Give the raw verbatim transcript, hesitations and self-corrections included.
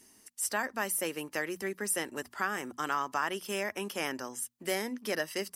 Start by saving thirty-three percent with Prime on all body care and candles. Then get a fifteen